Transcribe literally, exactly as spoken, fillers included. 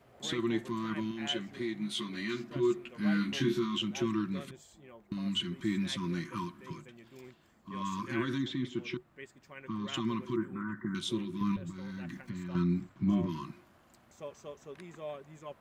seventy-five ohms impedance on the input and two thousand two hundred ohms impedance on the output. Uh, everything seems to check, uh, so I'm going to put it back in its little vinyl bag and move on. So, so, so these are these are